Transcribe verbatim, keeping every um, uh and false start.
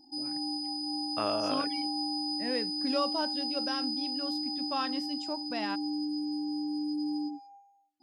var. Aa. Sonra evet, Kleopatra diyor ben Biblos kütüphanesini çok beğendim.